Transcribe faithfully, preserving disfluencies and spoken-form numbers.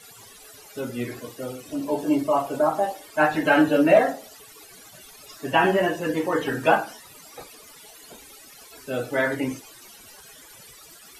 So beautiful. So some opening thoughts about that. That's your danjan there. The danjan, as I said before, it's your gut. So it's where everything's